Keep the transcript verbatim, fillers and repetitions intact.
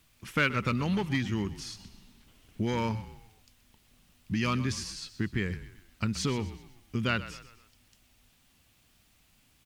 felt that a number of these roads were beyond this repair, and so that